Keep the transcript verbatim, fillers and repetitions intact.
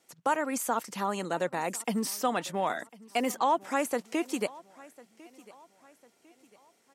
buttery soft Italian leather bags, and so much more. And is all priced at fifty to